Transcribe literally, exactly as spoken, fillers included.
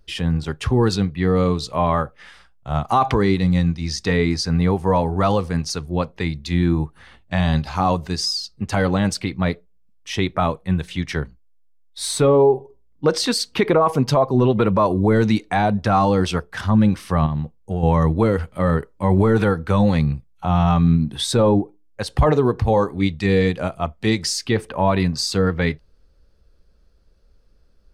or tourism bureaus are uh, operating in these days, and the overall relevance of what they do and how this entire landscape might shape out in the future. So let's just kick it off and talk a little bit about where the ad dollars are coming from, or where or or where they're going. Um, so as part of the report, we did a, a big Skift audience survey.